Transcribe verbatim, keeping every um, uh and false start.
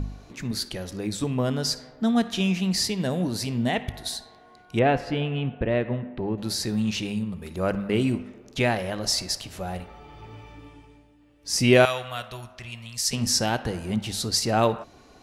ritmos que as leis humanas não atingem senão os ineptos, e assim empregam todo o seu engenho no melhor meio de a elas se esquivarem. Se há uma doutrina insensata e antissocial,